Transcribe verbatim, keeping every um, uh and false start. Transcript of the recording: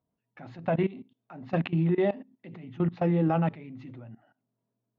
Kazetari, antzerkigile eta itzultzaile lanak egin zituen.